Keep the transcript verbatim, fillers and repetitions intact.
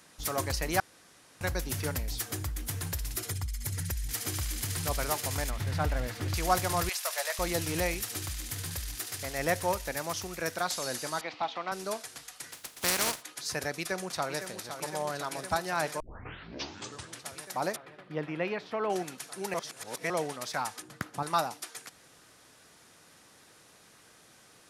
Solo que sería repeticiones. No, perdón, con menos, es al revés. Es igual que hemos visto que el eco y el delay. En el eco tenemos un retraso del tema que está sonando, pero se repite muchas veces. Es como en la montaña eco. ¿Vale? Y el delay es solo un, un solo uno, o sea, palmada.